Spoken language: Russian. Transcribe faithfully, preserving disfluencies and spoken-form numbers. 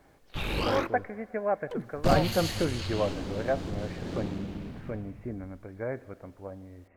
Он так витиевато это сказал. Они там все витиевато говорят, но вообще Sony, Sony сильно напрягает в этом плане.